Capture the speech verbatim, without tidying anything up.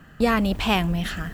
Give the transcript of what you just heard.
ยานี้แพงไหมคะ